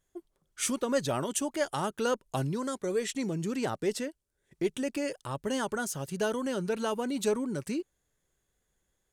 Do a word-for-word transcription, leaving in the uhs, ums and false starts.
શું તમે જાણો છો કે આ ક્લબ અન્યોના પ્રવેશની મંજૂરી આપે છે? એટલે કે આપણે આપણા સાથીદારોને અંદર લાવવાની જરૂર નથી?